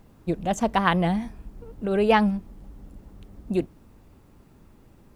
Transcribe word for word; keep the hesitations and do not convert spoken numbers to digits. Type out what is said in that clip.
หยุดราชการนะรู้หรือยังหยุด